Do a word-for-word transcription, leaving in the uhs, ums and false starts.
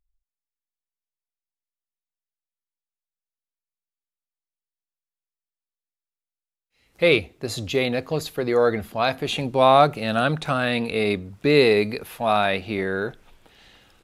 Hey, this is Jay Nicholas for the Oregon Fly Fishing Blog, and I'm tying a big fly here